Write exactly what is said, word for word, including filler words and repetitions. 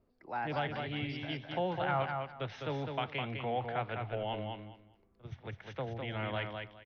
last like, like he, he pulls out the still fucking gore-covered horn. It's like still, you know, like, like